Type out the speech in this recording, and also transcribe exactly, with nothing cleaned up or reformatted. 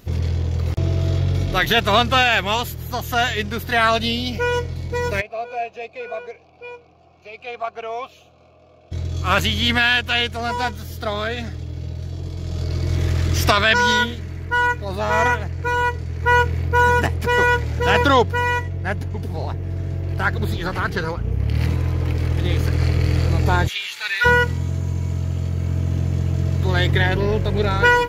Takže tohle je most zase industriální. Tady tohle je J K Bagr, J K Bagrus. A řídíme tady tohle stroj. Stavební. Pozor. Netrup. Netrup, vole. Tak musíš zatáčet, hele. Vidíš se. Zatáčíš tady. Play cradle, tomu dáš.